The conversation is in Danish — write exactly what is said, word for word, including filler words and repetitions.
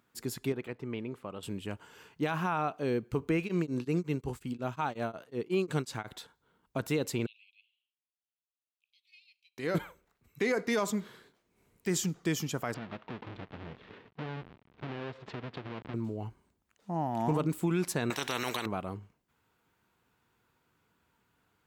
så giver det ikke rigtig mening for dig, synes jeg. Jeg har øh, på begge mine LinkedIn-profiler har jeg øh, en kontakt, og det er Athena. Det er, det er, det er også en, det synes, det synes jeg faktisk er en ret god kontakt at have. Hun er også tættere til min mor. Aww. Hun var den fulde tante, der nogle gange var der.